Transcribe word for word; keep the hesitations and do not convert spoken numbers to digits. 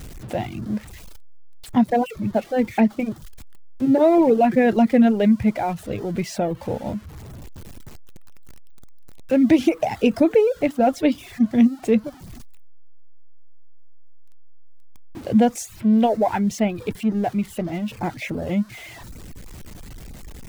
thing. I feel like that's like I think no, like a like an Olympic athlete will be so cool. And be it could be if that's what you're into. That's not what I'm saying. If you let me finish, actually.